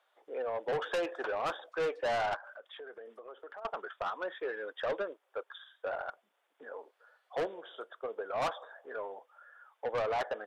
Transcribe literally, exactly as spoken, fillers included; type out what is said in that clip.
you know, on both sides, to be honest, Greg, uh, it should have been, because we're talking about families here, you know, children, that's, uh, you know, homes that's going to be lost, you know, over a lack of